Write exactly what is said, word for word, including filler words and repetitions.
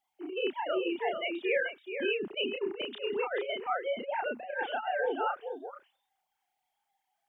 Next year, next year, you think you think you hard, hard, you have a better shot.